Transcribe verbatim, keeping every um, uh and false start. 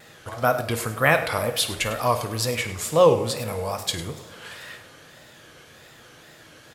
about the different grant types, which are authorization flows in OAuth two.